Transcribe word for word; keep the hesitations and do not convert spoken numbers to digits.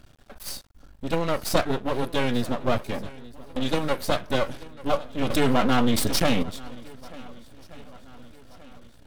You don't want to accept that what you're doing is not working. And you don't want to accept that what you're doing right now needs to change.